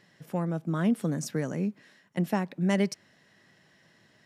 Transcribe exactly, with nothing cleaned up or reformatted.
form of mindfulness, really. In fact, meditation